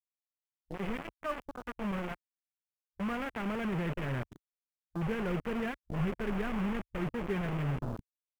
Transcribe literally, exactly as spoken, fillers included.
तुम्हाला कामाला निघायचे आहे, उद्या लवकर या, नाहीतर या महिन्यात पैसेच येणार नाही.